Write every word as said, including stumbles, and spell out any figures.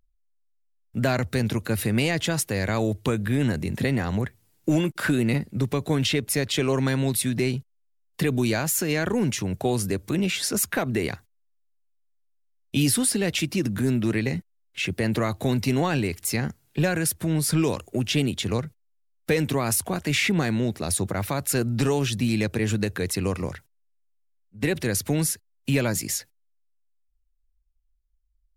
Dar pentru că femeia aceasta era o păgână dintre neamuri, un câine, după concepția celor mai mulți iudei, trebuia să-i arunci un colț de pâine și să scape de ea. Iisus le-a citit gândurile și pentru a continua lecția, le-a răspuns lor, ucenicilor, pentru a scoate și mai mult la suprafață drojdiile prejudecăților lor. Drept răspuns, el a zis: